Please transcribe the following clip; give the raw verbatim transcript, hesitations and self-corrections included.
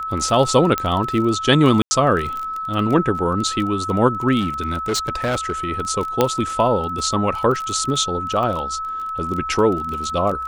On South's own account, he was genuinely sorry, and on Winterbourne's he was the more grieved in that this catastrophe had so closely followed the somewhat harsh dismissal of Giles as the betrothed of his daughter.